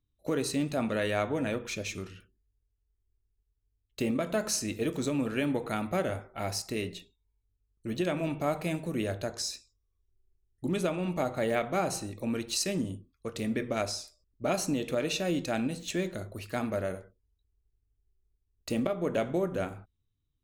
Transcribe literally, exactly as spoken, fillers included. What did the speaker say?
kukoresa entambura yaabo nayo kushashurira. Temba taxi erikuza omu rurembo Kampala aha stage. Rugiramu mpaaka enkuru ya taxi. Gumizamu mpaaka ya baasi omuri Kisenyi otembe baasi. Baasi netwara eshaaha itaano n'ekicweka kuhika Mbarara. Temba boda boda